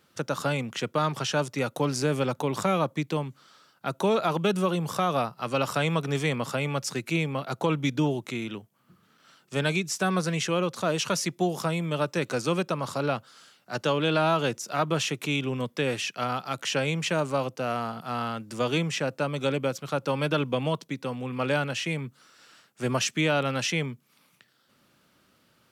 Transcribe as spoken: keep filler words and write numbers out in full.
את החיים. כשפעם חשבתי הכל זבל, הכל חרה, פתאום הכל, הרבה דברים חרה, אבל החיים מגניבים, החיים מצחיקים, הכל בידור כאילו. ונגיד סתם, אז אני שואל אותך, יש לך סיפור חיים מרתק, עזוב את המחלה, אתה עולה לארץ, אבא שכאילו נוטש, הקשיים שעברת, הדברים שאתה מגלה בעצמך, אתה עומד על במות פתאום מול מלא אנשים, ומשפיע על אנשים.